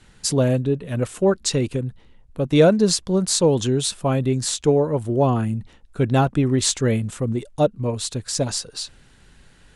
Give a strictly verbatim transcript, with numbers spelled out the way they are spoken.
landed and a fort taken, but the undisciplined soldiers, finding store of wine, could not be restrained from the utmost excesses.